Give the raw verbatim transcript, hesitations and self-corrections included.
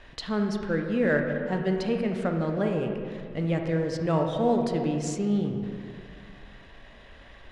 Tons per year have been taken from the lake, and yet there is no hole to be seen.